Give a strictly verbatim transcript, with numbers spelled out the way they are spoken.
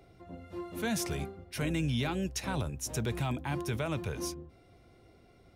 Firstly, training young talents to become app developers.